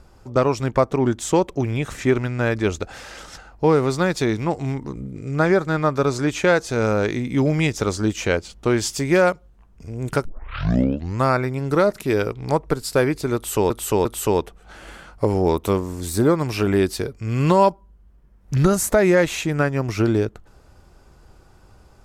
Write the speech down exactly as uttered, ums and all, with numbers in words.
Дорожный патруль ЦОД, у них фирменная одежда. Ой, вы знаете, ну, наверное, надо различать э, и, и уметь различать. То есть я как на Ленинградке, вот представителя ЦОД, ЦОД, ЦОД, вот, в зеленом жилете, но настоящий на нем жилет.